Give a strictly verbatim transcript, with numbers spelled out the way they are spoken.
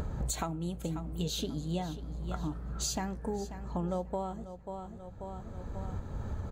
炒米粉也是一样，香菇、红萝卜。